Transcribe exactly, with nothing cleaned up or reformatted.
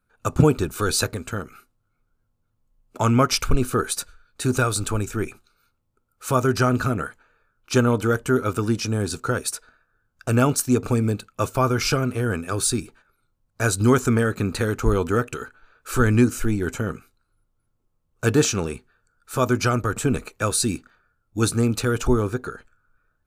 appointed for a second term. On March twenty-first, two thousand twenty-three, Father John Connor, General Director of the Legionaries of Christ, announced the appointment of Father Sean Aaron, L C, as North American Territorial Director for a new three-year term. Additionally, Father John Bartunek, L C, was named Territorial Vicar,